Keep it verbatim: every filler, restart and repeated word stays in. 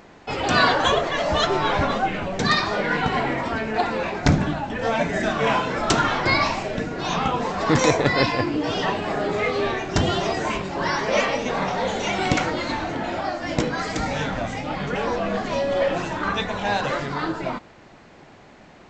Take a pad up here.